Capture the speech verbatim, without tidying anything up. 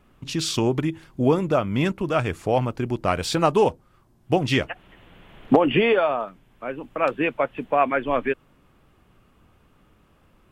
sobre o andamento da reforma tributária. Senador, bom dia. Bom dia, mais um prazer participar mais uma vez